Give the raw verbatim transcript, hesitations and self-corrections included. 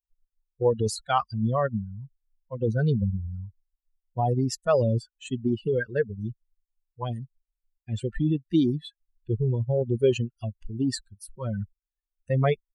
Or does Scotland Yard know, or does anybody know, why these fellows should be here at liberty, when, as reputed thieves, to whom a whole division of police could swear, they might